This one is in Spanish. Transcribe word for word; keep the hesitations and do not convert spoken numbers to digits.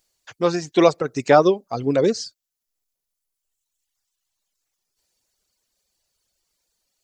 No sé si tú lo has practicado alguna vez.